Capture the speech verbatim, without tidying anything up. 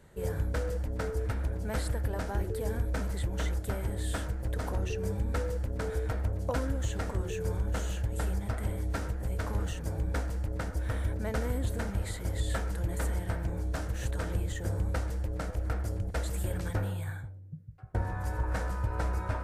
Μέσα στα κλαμπάκια με τις μουσικές του κόσμου, όλος ο κόσμος γίνεται δικός μου. Με νέες δονήσεις τον εθέρα μου στολίζω στη Γερμανία.